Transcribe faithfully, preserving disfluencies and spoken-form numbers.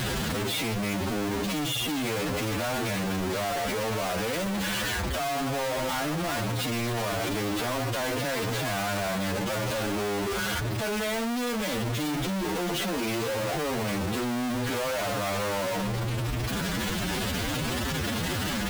အခြေအနေကိုကြည့်ရှိတဲ့ဒီလငံကပြောပါတယ်တောင်ပေါ်အိုင်းမှကြီးဝါလေကြောင်းတိုက်ခိုက်ခံရတာနဲ့ပတ်သက်လို့တလင်းမျိုးနဲ့ပြည်သူ့အုပ်ချုပ်ရေးအဖွဲ့ဝင်သူပြောရပါတော့